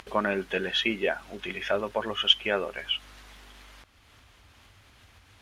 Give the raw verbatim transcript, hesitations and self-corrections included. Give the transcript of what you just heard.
con el telesilla utilizado por los esquiadores.